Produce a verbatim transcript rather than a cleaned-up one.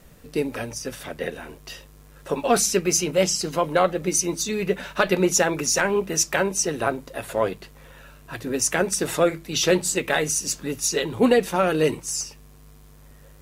Dem ganzen Vaterland. Vom Osten bis in Westen, vom Norden bis in Süden, hat er mit seinem Gesang das ganze Land erfreut. Hat über das ganze Volk die schönste Geistesblitze in hundertfacher Lenz.